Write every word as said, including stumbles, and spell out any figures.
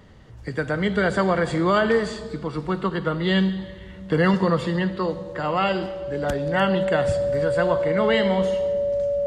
El tratamiento de las aguas residuales y por supuesto que también tener un conocimiento cabal de las dinámicas de esas aguas que no vemos,